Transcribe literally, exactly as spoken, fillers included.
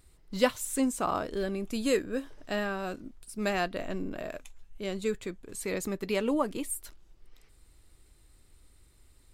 Yasin sa i en intervju eh, med en, eh, i en YouTube-serie som heter Dialogiskt.